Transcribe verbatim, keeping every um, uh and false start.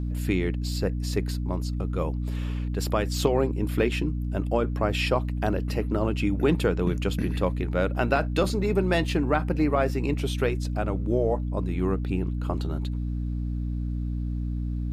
feared six months ago. Despite soaring inflation, an oil price shock and a technology winter that we've just been talking about. And that doesn't even mention rapidly rising interest rates and a war on the European continent.